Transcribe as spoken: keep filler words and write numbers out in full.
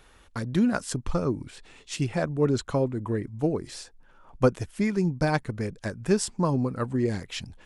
I do not suppose she had what is called a great voice, but the feeling back of it at this moment of reaction